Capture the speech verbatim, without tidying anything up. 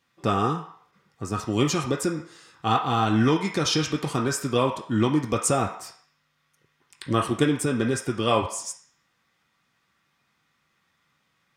אז אנחנו רואים שאנחנו בעצם, הלוגיקה שיש בתוך הנסטד ראוט לא מתבצעת. ואנחנו כן נמצאים בנסטד ראוטס.